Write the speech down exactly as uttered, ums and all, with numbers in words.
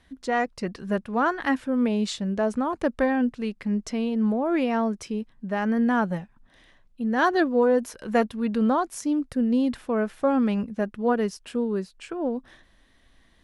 objected that one affirmation does not apparently contain more reality than another. In other words, that we do not seem to need for affirming that what is true is true,